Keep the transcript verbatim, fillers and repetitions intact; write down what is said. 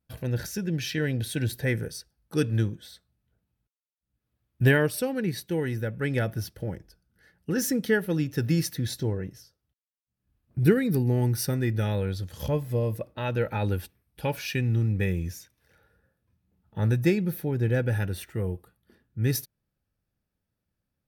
from the Chassidim sharing Besudas Teves, good news. There are so many stories that bring out this point. Listen carefully to these two stories. During the long Sunday dollars of Chav Vav Adar Aleph Tofshin Nun Beis, on the day before the Rebbe had a stroke, Mister